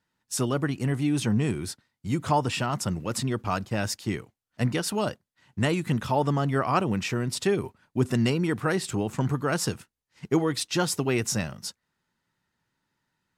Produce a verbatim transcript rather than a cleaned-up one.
Celebrity interviews or news, you call the shots on what's in your podcast queue. And guess what? Now you can call them on your auto insurance too with the Name Your Price tool from Progressive. It works just the way it sounds.